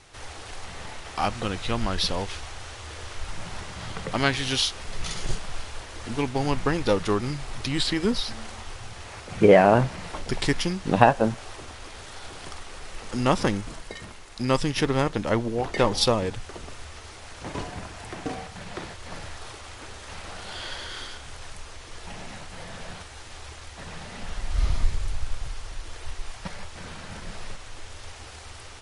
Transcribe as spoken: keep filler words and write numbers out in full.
I'm gonna kill myself. I'm actually just... I'm gonna blow my brains out, Jordan. Do you see this? Yeah. The kitchen? What happened? Nothing. Nothing should have happened. I walked outside.